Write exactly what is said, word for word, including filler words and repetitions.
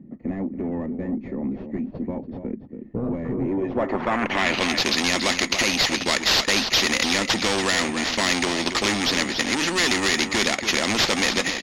an outdoor adventure on the streets of Oxford, where it was like a vampire hunters, and you had like a case with like stakes in it, and you had to go around and find all the clues and everything. It was really, really good actually. I must admit that